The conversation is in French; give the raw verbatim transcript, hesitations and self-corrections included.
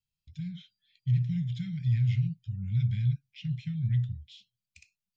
Il est producteur et agent pour le label Champion Records.